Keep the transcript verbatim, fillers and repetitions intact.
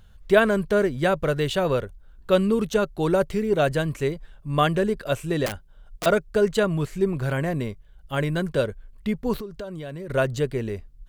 त्यानंतर या प्रदेशावर कन्नूरच्या कोलाथिरी राजांचे मांडलिक असलेल्या अरक्कलच्या मुस्लिम घराण्याने आणि नंतर टिपू सुलतान याने राज्य केले.